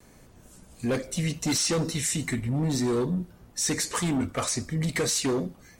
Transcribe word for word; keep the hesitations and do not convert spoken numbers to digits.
L'activité scientifique du muséum s'exprime par ses publications